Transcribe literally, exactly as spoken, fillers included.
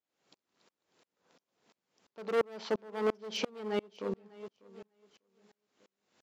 подруга особого назначения на ютубе